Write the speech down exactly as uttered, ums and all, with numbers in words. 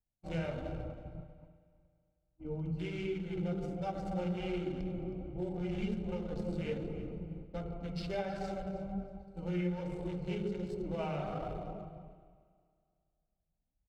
Иудеи как знак своей богоизбранности, как печать своего свидетельства.